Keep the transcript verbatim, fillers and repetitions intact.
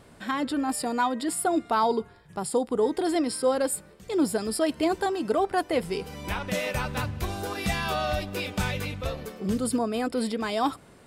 Rádio Nacional de São Paulo, passou por outras emissoras e nos anos oitenta migrou para a T V. Um dos momentos de maior